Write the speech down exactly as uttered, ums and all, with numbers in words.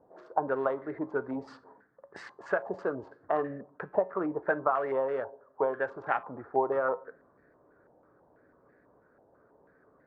and the livelihoods of these citizens, and particularly the Finn Valley area where this has happened before. They are